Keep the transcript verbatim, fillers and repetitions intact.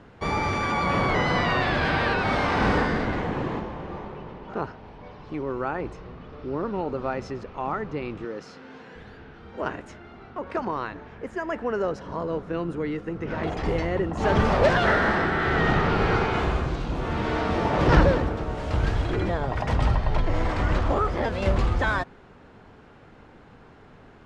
Huh, you were right. Wormhole devices are dangerous. What? Oh, come on. It's not like one of those hollow films where you think the guy's dead and suddenly... No. What have you done?